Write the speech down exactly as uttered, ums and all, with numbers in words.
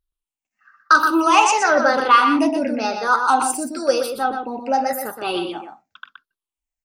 Aflueix en el barranc de Torneda al sud-oest del poble de Sapeira.